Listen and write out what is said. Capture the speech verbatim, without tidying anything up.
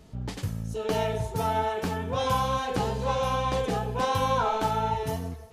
So let's ride and ride and ride and ride.